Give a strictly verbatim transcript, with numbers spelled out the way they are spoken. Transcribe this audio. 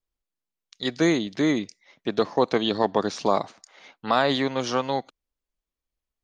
— Іди, йди, — підохотив його Борислав. — Має юну жону